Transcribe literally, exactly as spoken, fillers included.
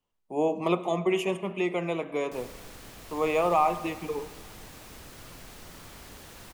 वो मतलब कॉम्पिटिशन्स में प्ले करने लग गए थे। तो वही है, और आज देख लो।